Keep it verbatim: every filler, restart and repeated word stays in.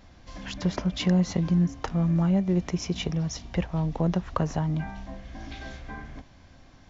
что случилось одиннадцатого мая две тысячи двадцать первого года в казани